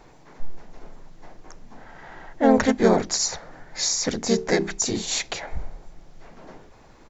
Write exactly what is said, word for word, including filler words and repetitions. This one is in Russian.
энгри бердс сердитые птички